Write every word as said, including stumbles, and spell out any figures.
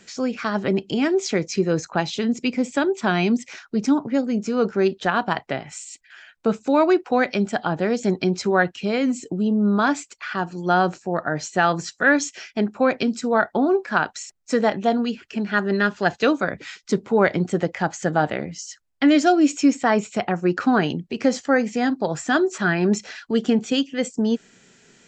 actually have an answer to those questions because sometimes we don't really do a great job at this. Before we pour into others and into our kids, we must have love for ourselves first and pour into our own cups so that then we can have enough left over to pour into the cups of others. And there's always two sides to every coin because, for example, sometimes we can take this meat